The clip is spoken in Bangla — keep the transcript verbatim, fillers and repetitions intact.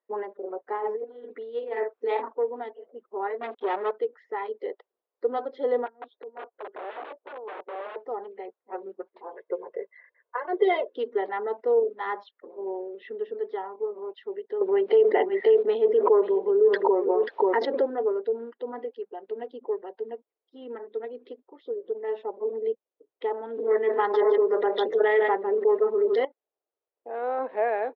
মনে পড়লো কাজিনের বিয়ে আর প্ল্যান করবো না, এটা ঠিক হয় নাকি? আমরা তো এক্সাইটেড, তোমরা তো ছেলে মানুষ, তোমার তো তো অনেক দায়িত্ব পালন করতে হবে তোমাদের। আমাদের আর কি প্ল্যান, আমরা তো নাচবো, সুন্দর সুন্দর জামা পরবো, ছবি তুলবো, এটাই প্ল্যান। এটাই মেহেদি করবো, হলুদ করবো। আচ্ছা তোমরা বলো, তোমাদের কি প্ল্যান? তোমরা কি করবা? তোমরা কি মানে তোমরা কি ঠিক করছো তোমরা সবাই মিলে কেমন ধরনের পাঞ্জাবি পরবে বা চুড়াইয়ের পাঞ্জাবি পরবে হলুদে? হ্যাঁ